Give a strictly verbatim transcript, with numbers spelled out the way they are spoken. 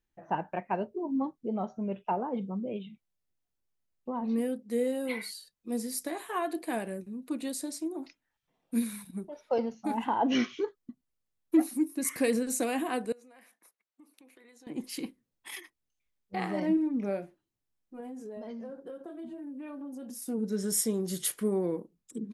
sabe, para cada turma. E o nosso número tá lá de bandeja. Tu acha? Meu Deus. Mas isso tá errado, cara. Não podia ser assim, não. As coisas são erradas. Muitas coisas são erradas, né? Infelizmente. Pois é. Caramba! Mas é. Mas... Eu, eu também já vi alguns absurdos, assim, de tipo.